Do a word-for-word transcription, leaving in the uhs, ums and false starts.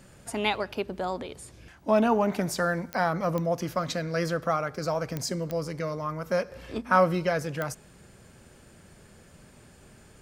and network capabilities. Well, I know one concern um, of a multifunction laser product is all the consumables that go along with it. Mm-hmm. How have you guys addressed